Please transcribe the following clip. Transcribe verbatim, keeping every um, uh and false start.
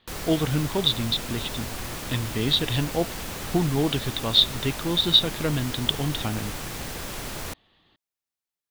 over hun godsdienstplichten en wees er hen op hoe nodig het was dikwijls de sacramenten te ontvangen.